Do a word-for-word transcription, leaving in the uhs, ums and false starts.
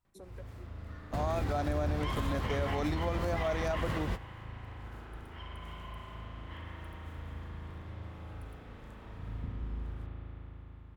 हाँ गाने वाने भी सुन लेते हैं। वॉलीबॉल में हमारे यहाँ पर टूट